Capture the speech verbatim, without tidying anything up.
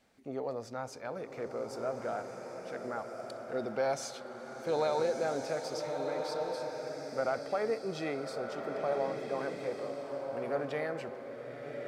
You can get one of those nice Elliott capos that I've got. Check them out. They're the best. Phil Elliott down in Texas hand makes those. But I played it in G so that you can play along if you don't have a capo. When you go to jams, you're